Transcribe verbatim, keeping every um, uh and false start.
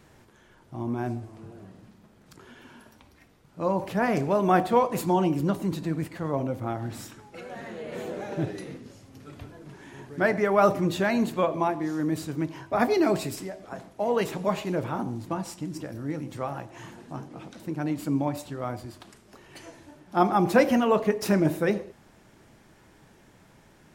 Amen. Okay, well, my talk this morning is nothing to do with coronavirus. Maybe a welcome change, but it might be remiss of me. But have you noticed, yeah, all this washing of hands, my skin's getting really dry. I, I think I need some moisturisers. Um, I'm taking a look at Timothy.